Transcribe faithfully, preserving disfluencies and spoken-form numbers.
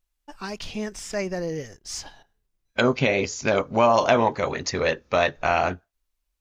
I can't say that it is. Okay, so well, I won't go into it, but uh,